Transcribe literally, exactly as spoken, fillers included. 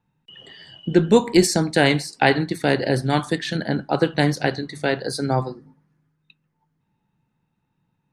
The book is sometimes identified as non-fiction and other times identified as a novel.